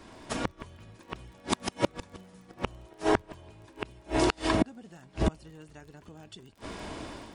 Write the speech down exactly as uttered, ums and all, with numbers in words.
Dobar dan, pozdravlja vas Dragana Kovačević.